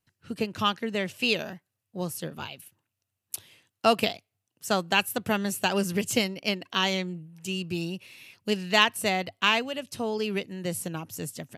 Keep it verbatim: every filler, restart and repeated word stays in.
who can conquer their fear will survive. Okay, so that's the premise that was written in I M D B. With that said, I would have totally written this synopsis different.